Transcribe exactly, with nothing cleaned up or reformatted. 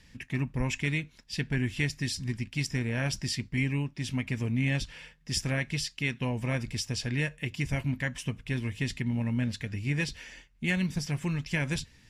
του καιρού πρόσκαιροι σε περιοχές της Δυτικής Στερεάς, της Ηπείρου, της Μακεδονίας, της Θράκης και το βράδυ και στη Θεσσαλία. Εκεί θα έχουμε κάποιες τοπικές βροχές και μεμονωμένες καταιγίδες. Οι άνεμοι θα στραφούν νοτιάδες